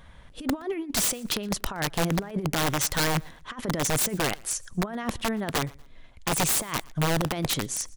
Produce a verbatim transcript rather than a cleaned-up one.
He had wandered into Saint James Park and had lighted by this time half a dozen cigarettes, one after another, as he sat on one of the benches,